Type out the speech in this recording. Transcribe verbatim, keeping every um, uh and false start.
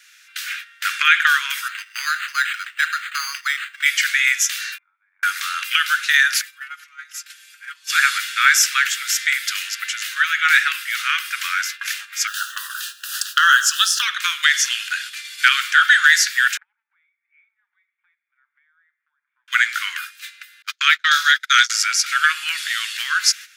The Fine Car offers a large selection of different style weights to meet your needs. They have uh, lubricants and gratifiers. They also have a nice selection of speed tools, which is really going to help you optimize the performance of your car. Alright, so let's talk about weights a little bit. Now in derby racing, your total weight and your weight placement are very important for a winning car. The Fine Car recognizes this, and they're going to offer you a large